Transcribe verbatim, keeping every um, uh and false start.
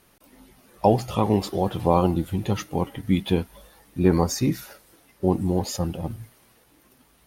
Austragungsorte waren die Wintersportgebiete Le Massif und Mont Sainte-Anne.